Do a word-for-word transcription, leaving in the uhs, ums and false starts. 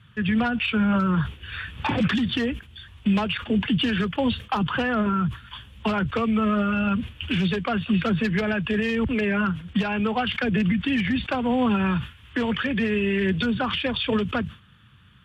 C'est du match euh, compliqué, match compliqué je pense. Après, euh, voilà, comme euh, je ne sais pas si ça s'est vu à la télé, mais il euh, y a un orage qui a débuté juste avant euh, l'entrée des deux archères sur le pas de